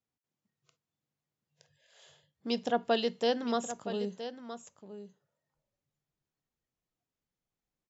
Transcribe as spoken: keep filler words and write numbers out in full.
метрополитен москвы